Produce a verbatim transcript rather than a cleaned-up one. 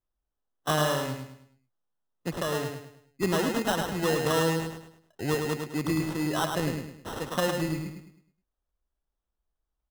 Um, because, you know, we can kind of see where it goes with, with, with D C. I think that Kobe